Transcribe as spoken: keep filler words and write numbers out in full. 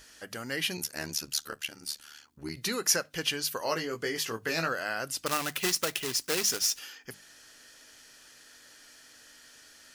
donations and subscriptions. We do accept pitches for audio-based or banner ads, but on a case-by-case basis. If